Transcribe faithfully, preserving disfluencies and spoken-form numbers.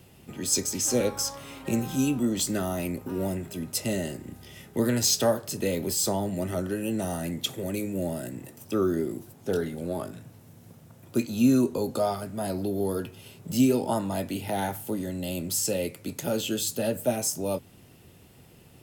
through sixty-six in Hebrews nine, one through ten. We're going to start today with Psalm one hundred nine, twenty-one through thirty-one. But you, O God, my Lord, deal on my behalf for your name's sake, because your steadfast love